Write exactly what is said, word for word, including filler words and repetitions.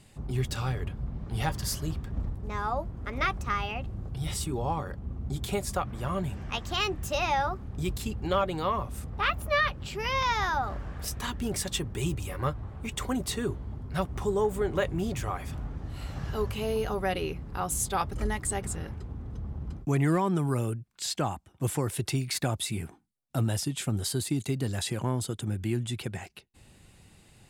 You're tired. You have to sleep. No, I'm not tired. Yes, you are. You can't stop yawning. I can too. You keep nodding off. That's not true. Stop being such a baby, Emma. You're twenty-two. Now pull over and let me drive. Okay, already. I'll stop at the next exit. When you're on the road, stop before fatigue stops you. A message from the Société de l'Assurance Automobile du Québec.